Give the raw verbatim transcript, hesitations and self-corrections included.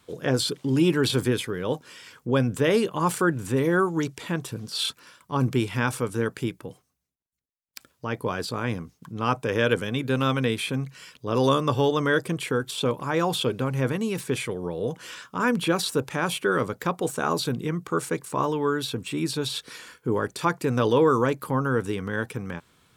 as leaders of Israel when they offered their repentance on behalf of their people. Likewise, I am not the head of any denomination, let alone the whole American church, so I also don't have any official role. I'm just the pastor of a couple thousand imperfect followers of Jesus who are tucked in the lower right corner of the American map.